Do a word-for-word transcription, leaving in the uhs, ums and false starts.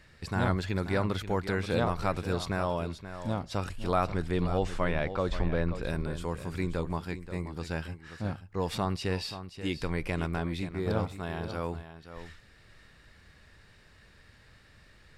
is naar ja. misschien ook die andere sporters en ja. dan gaat het heel snel. En ja. zag ik je laat met Wim Hof, waar jij coach van bent en een soort van vriend ook, mag ik denk ik wel zeggen. Ja. Rolf Sanchez, die ik dan weer ken uit mijn muziekwereld. Nou ja, en zo.